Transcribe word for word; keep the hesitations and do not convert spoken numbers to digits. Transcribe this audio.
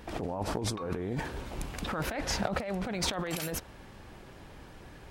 The waffle's ready. Perfect. Okay, we're putting strawberries on this.